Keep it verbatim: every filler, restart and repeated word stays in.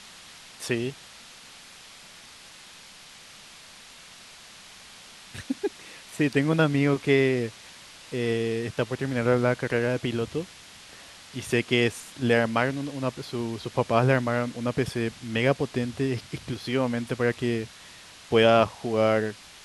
Sí. Sí, tengo un amigo que eh, está por terminar la carrera de piloto y sé que es, le armaron un- una, su- sus papás le armaron una P C mega potente ex- exclusivamente para que pueda jugar